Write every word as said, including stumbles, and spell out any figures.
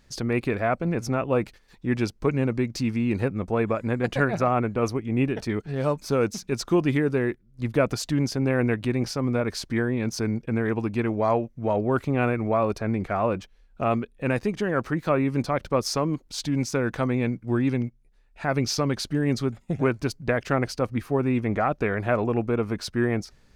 to make it happen. It's not like you're just putting in a big T V and hitting the play button and it turns on and does what you need it to. Yep. So it's it's cool to hear there you've got the students in there and they're getting some of that experience and, and they're able to get it while while working on it and while attending college. Um, and I think during our pre-call, you even talked about some students that are coming in were even having some experience with, with just Daktronics stuff before they even got there and had a little bit of experience